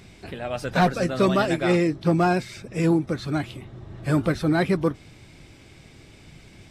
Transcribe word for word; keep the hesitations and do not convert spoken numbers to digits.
Que la vas a estar presentando Tomás, mañana acá. Eh, Tomás es un personaje, es un personaje porque